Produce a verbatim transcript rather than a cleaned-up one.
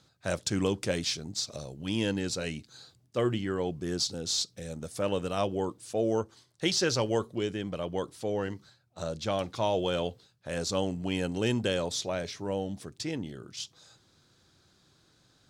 have two locations. Uh, Wynn is a thirty-year-old business, and the fellow that I work for, he says I work with him, but I work for him. Uh, John Caldwell has owned Wynn Lindale slash Rome for ten years.